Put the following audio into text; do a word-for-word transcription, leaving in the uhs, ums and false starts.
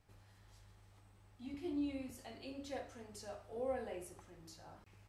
You can use an inkjet printer or a laser printer.